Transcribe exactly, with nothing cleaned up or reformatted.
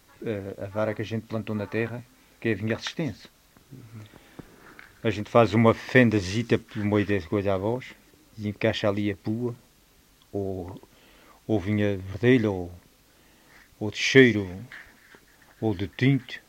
a vara que a gente plantou na terra, que é a vinha resistência. A gente faz uma fendazita pelo meio das coisas à voz e encaixa ali a pua, ou, ou vinha verdelha, ou, ou de cheiro, ou de tinto.